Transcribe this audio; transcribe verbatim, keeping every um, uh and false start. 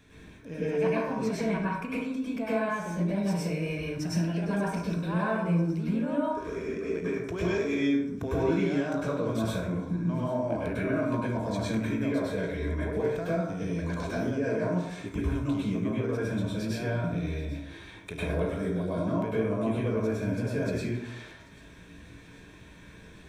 Sacas composiciones más críticas, términos de una lectura más estructural de un libro. Eh, puede, podría, trato de no hacerlo. No, primero no tengo formación crítica, o sea que me cuesta, eh, me costaría, digamos, y después no quiero, no quiero perder esa inocencia, eh, que te voy a perder igual, ¿no? Pero no quiero perder esa inocencia de decir,